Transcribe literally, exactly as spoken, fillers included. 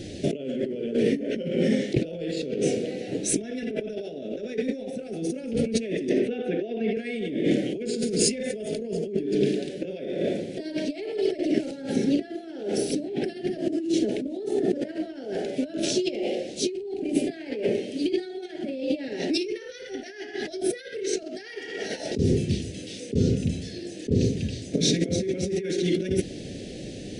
Правильно говорят. Давай еще раз. С момента подавала. Давай бегом, сразу, сразу включайте. Зация, главной героини. Больше всех с вас спрос будет. Давай. Так, я ему никаких авансов не давала. Все как обычно, просто подавала. И вообще, чего пристали? Не виноватая я. Не виновата, да? Он сам пришел, да? Пошли, пошли, пошли, девочки, никуда не...